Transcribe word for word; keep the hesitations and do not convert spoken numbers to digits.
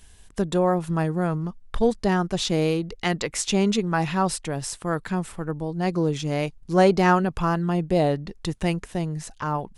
the door of my room, pulled down the shade, and exchanging my house dress for a comfortable negligee, lay down upon my bed to think things out.